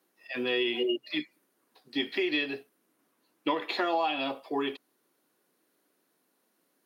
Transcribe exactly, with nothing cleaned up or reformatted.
and they de- defeated North Carolina forty-two.